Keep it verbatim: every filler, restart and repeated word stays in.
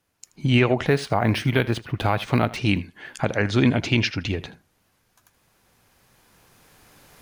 Hierokles war ein Schüler des Plutarch von Athen, hat also in Athen studiert.